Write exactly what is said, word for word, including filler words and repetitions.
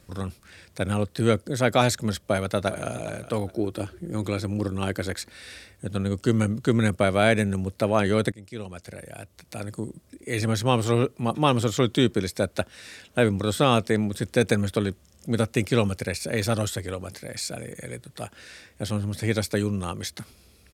murron. Tänne aloitti hyö, sai kahdeskymmenes päivä tätä ää, toukokuuta jonkinlaisen murron aikaiseksi. Että on niin kuin kymmen, kymmenen päivää edennyt, mutta vain joitakin kilometrejä. Että tämä niin kuin ensimmäisessä maailmansodassa, maailmansodassa oli tyypillistä, että läpimurto saatiin, mutta sitten etenemistä oli mitattiin kilometreissä, ei sadoissa kilometreissä. Eli, eli tota, ja se on semmoista hidasta junnaamista.